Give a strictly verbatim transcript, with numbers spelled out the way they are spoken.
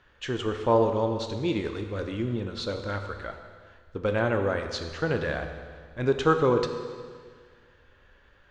Measures were followed almost immediately by the Union of South Africa, the banana riots in Trinidad, and the Turco attack.